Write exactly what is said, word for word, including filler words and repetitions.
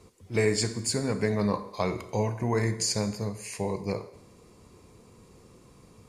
Le esecuzioni avvengono al Ordway Centre for the